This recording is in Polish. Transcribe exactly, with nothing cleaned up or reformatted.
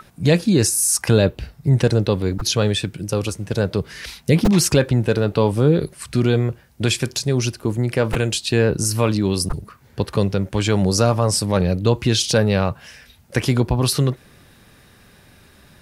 Jaki jest sklep internetowy? Trzymajmy się cały czas internetu. Jaki był sklep internetowy, w którym doświadczenie użytkownika wręcz cię zwaliło z nóg pod kątem poziomu zaawansowania, dopieszczenia, takiego po prostu no,